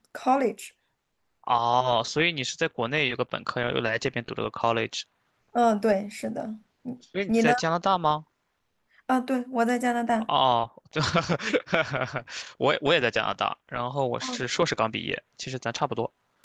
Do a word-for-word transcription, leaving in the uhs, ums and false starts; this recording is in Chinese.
college。哦，所以你是在国内有个本科，然后又来这边读了个 college，嗯，对，是的。你所以你你呢？在加拿大吗？啊，对，我在加拿大。哦，就我也我也在加拿大，然后我哦，是硕士刚毕业，其实咱差不多。